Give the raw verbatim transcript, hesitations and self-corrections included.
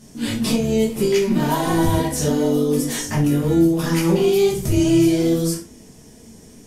Can't feel my toes. I know how it feels.